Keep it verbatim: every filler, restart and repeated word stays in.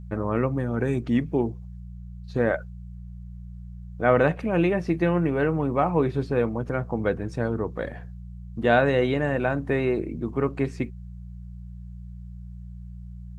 ganó a los mejores equipos. O sea, la verdad es que la liga sí tiene un nivel muy bajo y eso se demuestra en las competencias europeas. Ya de ahí en adelante, yo creo que sí